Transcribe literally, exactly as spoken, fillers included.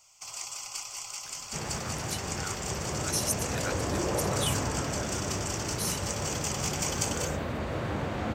On va assister à la démonstration aussi.